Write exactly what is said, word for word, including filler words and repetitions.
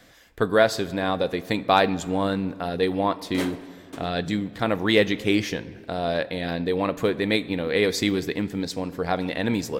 Progressives, now that they think Biden's won, uh, they want to uh, do kind of re-education, uh, and they want to put, they make, you know, A O C was the infamous one for having the enemies list.